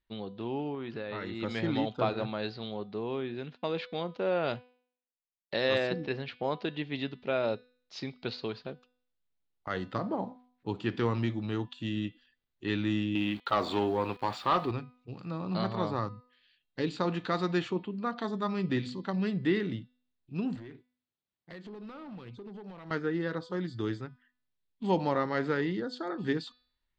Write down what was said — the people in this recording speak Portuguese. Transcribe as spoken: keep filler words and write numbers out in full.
um ou dois, Aí aí meu irmão facilita, paga né? mais um ou dois, e no final das contas é Facilita. trezentos conto dividido pra cinco pessoas, sabe? Aí tá bom. Porque tem um amigo meu que ele casou ano passado, né? Um- Não, ano Aham. retrasado. Aí ele saiu de casa, deixou tudo na casa da mãe dele, só que a mãe dele não vê. Aí ele falou: Não, mãe, que eu não vou morar mais aí, era só eles dois, né? Não vou morar mais aí, a senhora vê.